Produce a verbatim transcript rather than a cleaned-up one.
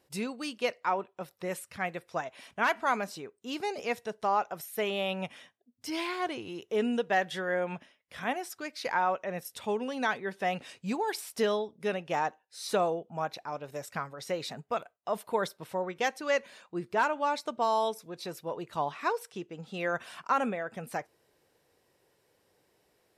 Do we get out of this kind of play? Now, I promise you, even if the thought of saying daddy in the bedroom kind of squicks you out and it's totally not your thing, you are still going to get so much out of this conversation. But of course, before we get to it, we've got to wash the balls, which is what we call housekeeping here on American Sex.